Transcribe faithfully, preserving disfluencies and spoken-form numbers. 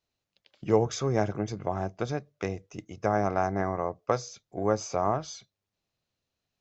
Jooksu järgmised vahetused peeti Ida- ja Lääne-Euroopas, U S A's